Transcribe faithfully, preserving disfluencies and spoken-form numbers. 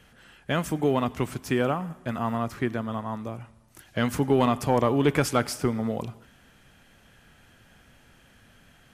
En får gåvan att profetera, en annan att skilja mellan andar. En får gåvan att tala olika slags tungomål.